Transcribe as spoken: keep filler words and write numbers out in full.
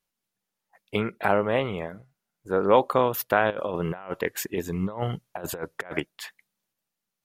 In Armenia, the local style of narthex is known as a gavit.